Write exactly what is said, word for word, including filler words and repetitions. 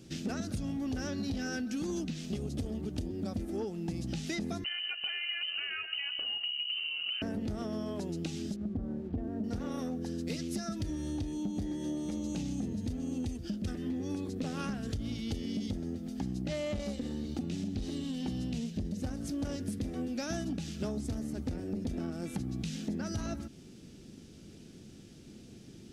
Nansumbu nani andu ni utungu tunga phone Fifa No No It's a move A move body Hey Satellite tungan No sasa kalitas Na love